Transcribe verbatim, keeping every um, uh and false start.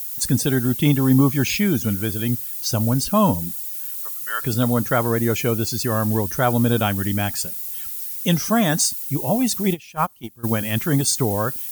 It's considered routine to remove your shoes when visiting someone's home. From America's number one travel radio show, this is your Arm World Travel Minute. I'm Rudy Maxon. In France, you always greet a shopkeeper when entering a store